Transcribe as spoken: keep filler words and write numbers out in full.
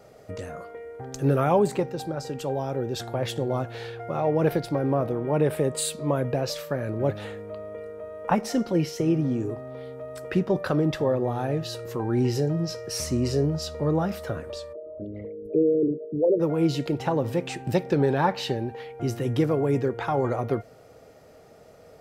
down. And then I always get this message a lot, or this question a lot. Well, what if it's my mother? What if it's my best friend? What? I'd simply say to you, people come into our lives for reasons, seasons, or lifetimes. And one of the ways you can tell a vic- victim in action is they give away their power to other people.